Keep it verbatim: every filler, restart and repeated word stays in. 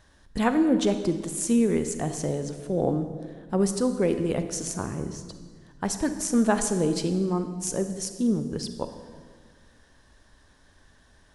But having rejected the serious essay as a form, I was still greatly exercised. I spent some vacillating months over the scheme of this book.